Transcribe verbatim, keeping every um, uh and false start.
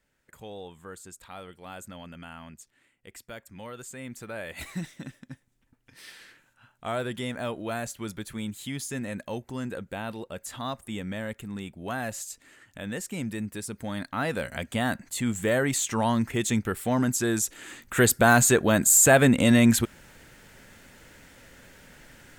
Cole versus Tyler Glasnow on the mound. Expect more of the same today. Our other game out west was between Houston and Oakland, a battle atop the American League West, and this game didn't disappoint either. Again, two very strong pitching performances. Chris Bassitt went seven innings